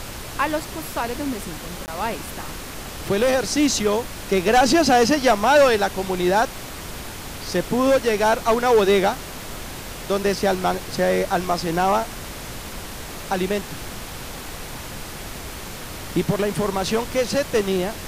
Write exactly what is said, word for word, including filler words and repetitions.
a los costales donde se encontraba esta. Fue el ejercicio que gracias a ese llamado de la comunidad se pudo llegar a una bodega donde se, alma, se almacenaba alimento. Y por la información que se tenía,